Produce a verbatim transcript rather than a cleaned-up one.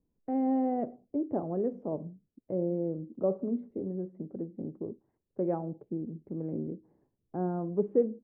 É, então, olha só, é, gosto muito de filmes assim, por exemplo, pegar um que, que eu me lembre. Ah, você